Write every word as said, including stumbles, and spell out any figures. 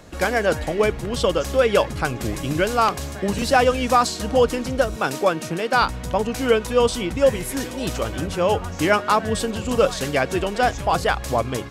感染了同为捕手的队友炭谷银人朗，五局下用一发石破天惊的满贯全垒打，帮助巨人最后是以六比四逆转赢球，也让阿布慎之助的生涯最终战画下完美